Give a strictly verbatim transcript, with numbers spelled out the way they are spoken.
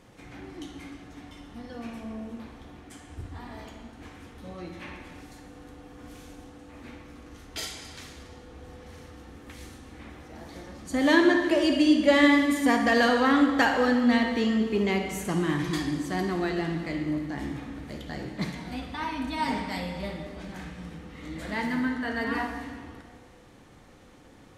Hello. Hi. Hoy. Salamat kaibigan sa dalawang taon nating pinagsamahan. Sana walang kalimutan. Patay tayo. Patay tayo dyan. Patay tayo dyan. Wala naman talaga.